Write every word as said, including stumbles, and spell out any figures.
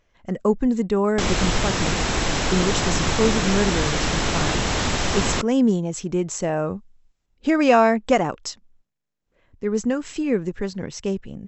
and opened the door of the compartment in which the supposed murderer was confined, exclaiming as he did so, "Here we are, get out!" There was no fear of the prisoner escaping,